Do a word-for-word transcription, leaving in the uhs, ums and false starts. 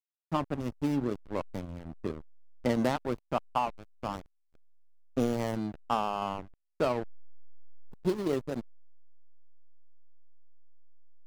company he was looking into, and that was the Harvard Science. And um, so he is an